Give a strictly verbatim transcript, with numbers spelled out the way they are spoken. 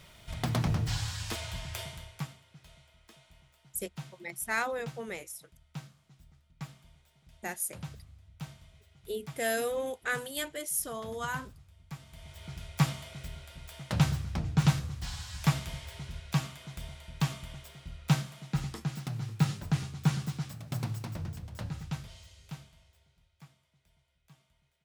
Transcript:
Você quer começar ou eu começo? Tá certo. Então, a minha pessoa